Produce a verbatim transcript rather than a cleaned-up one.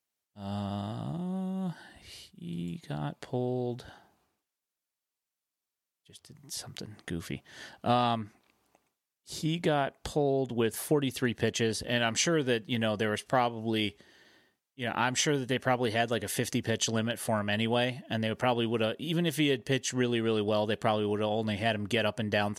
Uh, he got pulled. Just did something goofy. Um, he got pulled with forty-three pitches, and I'm sure that, you know, there was probably, you know, I'm sure that they probably had like a fifty pitch limit for him anyway, and they probably would have, even if he had pitched really, really well, they probably would have only had him get up and down